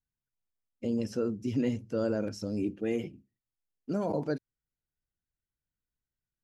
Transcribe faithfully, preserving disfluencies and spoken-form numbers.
En eso tienes toda la razón. Y pues, no, pero